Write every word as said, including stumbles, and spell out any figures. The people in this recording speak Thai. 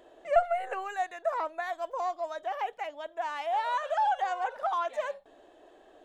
ยังไม่รู้เลยเดี๋ยวถามแม่กับพ่อก่อนว่าจะให้แต่งวันไหนอ่ะเดี๋ยววันขอฉัน